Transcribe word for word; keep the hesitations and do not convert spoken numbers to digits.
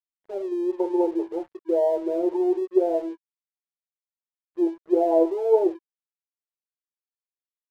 ช่วงนี้มันวันหยุดนักศึกษานะรู้หรือยังหยุดยาวด้วย